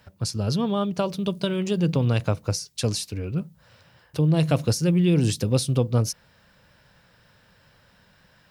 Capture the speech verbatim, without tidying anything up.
yapması lazım ama Hamit Altıntop'tan önce de Dolunay Kafkas çalıştırıyordu. Dolunay Kafkas'ı da biliyoruz işte basın toplantısı.